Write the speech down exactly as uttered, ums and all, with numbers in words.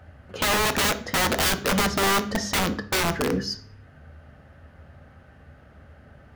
Kelly elected after his move to Saint Andrews.